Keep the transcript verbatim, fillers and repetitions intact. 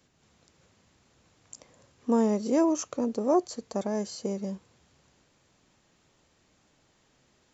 моя девушка двадцать вторая серия